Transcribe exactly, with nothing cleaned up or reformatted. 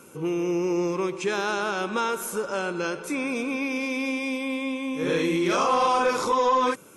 هورك مسئلتي ای یار خود